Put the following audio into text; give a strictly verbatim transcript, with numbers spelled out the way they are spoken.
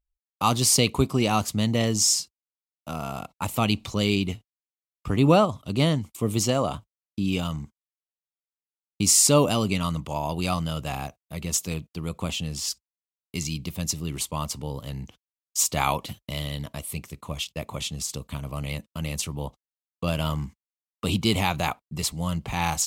I'll just say quickly, Alex Mendez, uh, I thought he played pretty well, again, for Vizela. He um, He's so elegant on the ball. We all know that. I guess the, the real question is, is he defensively responsible and stout? And I think the question that question is still kind of una- unanswerable. But um, but he did have that this one pass